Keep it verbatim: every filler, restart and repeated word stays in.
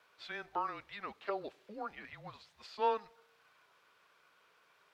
San Bernardino, California. He was the son